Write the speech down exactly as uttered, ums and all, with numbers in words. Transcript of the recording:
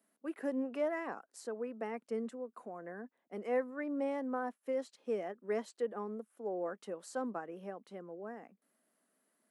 We couldn't get out, so we backed into a corner, and every man my fist hit rested on the floor till somebody helped him away.